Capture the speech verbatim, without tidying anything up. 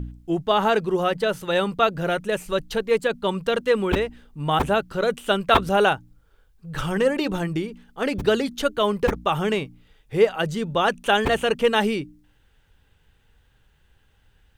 उपाहारगृहाच्या स्वयंपाकघरातल्या स्वच्छतेच्या कमतरतेमुळे माझा खरंच संताप झाला. घाणेरडी भांडी आणि गलिच्छ काउंटर पाहणे हे अजिबात चालण्यासारखे नाही.